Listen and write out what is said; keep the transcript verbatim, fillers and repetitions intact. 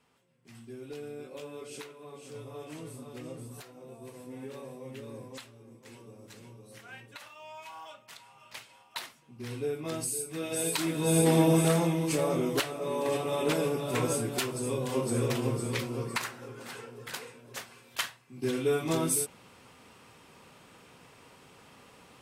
دل عاشقم هنوز در خواب یاد دل مست دیوانم کربلا نره تازه کجا دل مست